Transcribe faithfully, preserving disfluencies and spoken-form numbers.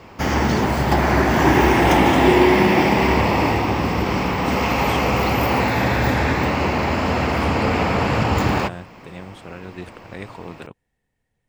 Teníamos horarios disparejos de lo